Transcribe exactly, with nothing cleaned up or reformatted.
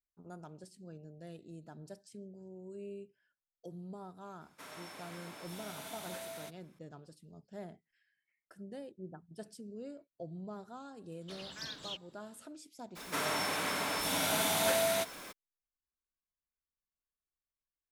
만난 남자친구가 있는데 이 남자친구의 엄마가 일단은 엄마랑 아빠가 있을 거 아니야 내 남자친구한테. 근데 이 남자친구의 엄마가 얘네 아빠보다 서른 살이 더.